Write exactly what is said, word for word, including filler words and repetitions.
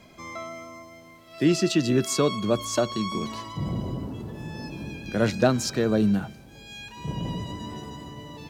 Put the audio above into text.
тысяча девятьсот двадцатый год. Гражданская война.